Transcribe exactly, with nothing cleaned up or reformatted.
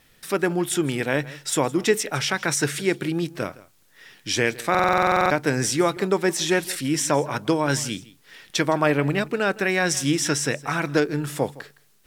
jertfă de mulțumire, să o aduceți așa ca să fie primită. Jertfa în ziua când o veți jertfi sau a doua zi. Ce va mai rămânea până a treia zi să se ardă în foc.